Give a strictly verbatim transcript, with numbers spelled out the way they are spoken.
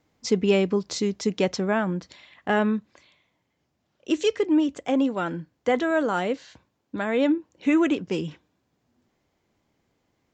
to be able to to get around. Um, if you could meet anyone, dead or alive, Mariam, who would it be?